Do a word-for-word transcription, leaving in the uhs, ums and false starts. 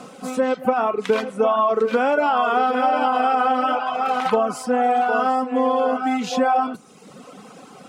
سپر بزار برم واسه عمو میشم